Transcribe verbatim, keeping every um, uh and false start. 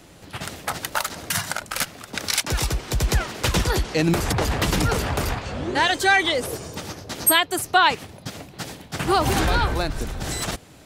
Enemy. Out of charges. Plant the spike. Whoa, whoa. Planted.